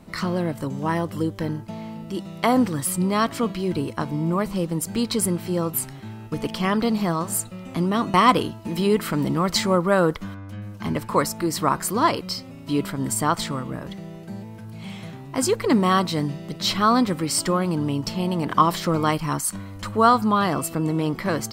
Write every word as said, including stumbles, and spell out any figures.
color of the wild lupin, the endless natural beauty of North Haven's beaches and fields, with the Camden Hills and Mount Batty viewed from the North Shore Road, and of course Goose Rock's Light viewed from the South Shore Road. As you can imagine, the challenge of restoring and maintaining an offshore lighthouse twelve miles from the main coast